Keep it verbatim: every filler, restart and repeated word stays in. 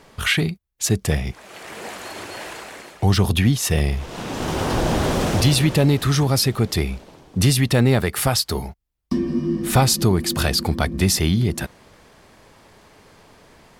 Marché, c'était. Aujourd'hui, c'est. dix-huit années toujours à ses côtés. dix-huit années avec Fasto. Fasto Express Compact D C I est un